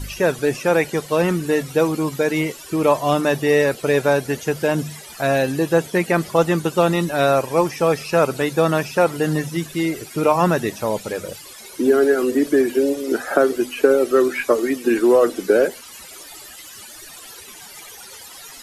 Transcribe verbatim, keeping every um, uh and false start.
شب شرک قائم لدورو بری تورا آمده پریود چتن لدسته کم خادم بزانین روشا شر میدان شر لنزیکی تورا آمده چوا پریود یعنی ام دی بیجن هر دچه روشاوی دجوار دبه